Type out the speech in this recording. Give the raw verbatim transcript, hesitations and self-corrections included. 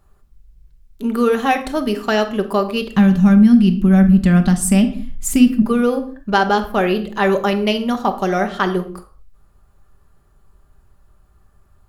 গুৰহাৰ্থ বিষয়ক লোকগীত আৰু ধৰ্মীয় গীতবোৰৰ ভিতৰত আছে শিখ গুৰু বাবা ফৰিদ আৰু অন্যান্যসকলৰ শালুক।